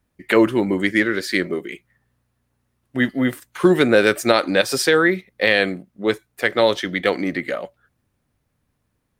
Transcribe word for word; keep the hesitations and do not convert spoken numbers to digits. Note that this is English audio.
go to a movie theater to see a movie. We, we've proven that it's not necessary, and with technology, we don't need to go.